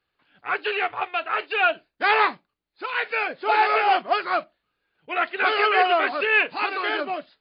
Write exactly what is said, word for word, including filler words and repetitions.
عجل يا محمد عجل. يلا ساعدني ساعدني. ولكن أكيد ماشي. حاضر يا بوس.